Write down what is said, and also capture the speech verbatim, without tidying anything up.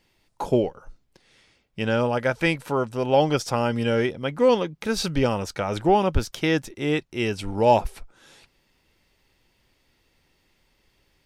core. You know, like I think for the longest time, you know, I mean, growing up, let's just be honest, guys, growing up as kids, it is rough.